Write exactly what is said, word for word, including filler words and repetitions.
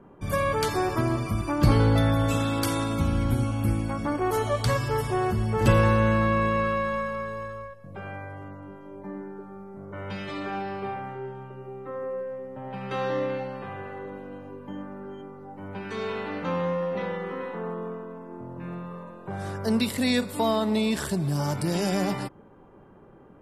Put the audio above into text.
In die greep van die genade